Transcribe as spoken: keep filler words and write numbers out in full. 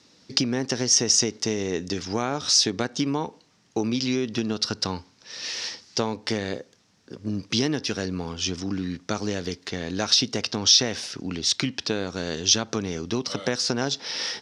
Ce qui m'intéressait, c'était de voir ce bâtiment au milieu de notre temps. Donc, euh, bien naturellement, j'ai voulu parler avec euh, l'architecte en chef ou le sculpteur euh, japonais ou d'autres personnages